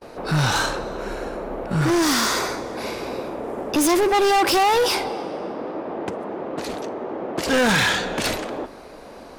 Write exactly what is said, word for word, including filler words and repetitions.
Is everybody okay?